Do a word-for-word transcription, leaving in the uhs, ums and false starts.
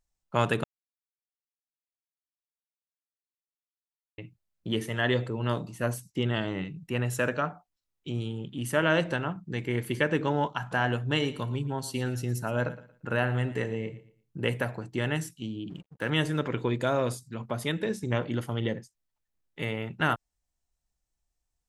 Cuando te y escenarios que uno quizás tiene, tiene cerca. Y, y se habla de esto, ¿no? De que fíjate cómo hasta los médicos mismos siguen sin saber realmente de, de estas cuestiones y terminan siendo perjudicados los pacientes y, la- y los familiares. Eh, nada,